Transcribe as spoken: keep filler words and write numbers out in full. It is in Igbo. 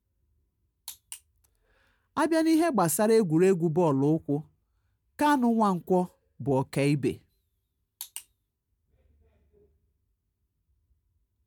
abịa n'ihe gbasara egwuregwu bọọlụ ụkwụ, Kanu Nwankwọ bụ ọkaibe.